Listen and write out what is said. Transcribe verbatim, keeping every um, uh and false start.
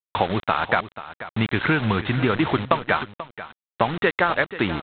ของอุตสาหกรรมนี่คือเครื่องมือชิ้นเดียวที่คุณต้องการ สองเจ็ดเก้า เอฟ สี่